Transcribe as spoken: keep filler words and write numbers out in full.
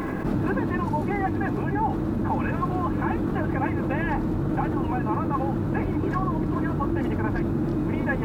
全てのご契約で無料。これはもう期待しちゃうしかないですね。ラジオの前のあなたもぜひ無料のお見込みを取ってみてください。フリーダイヤル